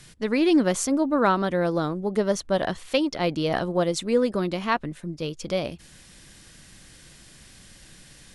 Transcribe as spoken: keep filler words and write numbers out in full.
The reading of a single barometer alone will give us but a faint idea of what is really going to happen from day to day.